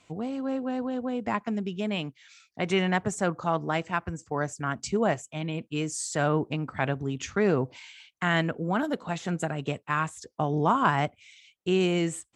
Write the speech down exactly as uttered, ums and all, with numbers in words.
way, way, way, way, way back in the beginning, I did an episode called Life Happens For Us, Not To Us. And it is so incredibly true. And one of the questions that I get asked a lot is,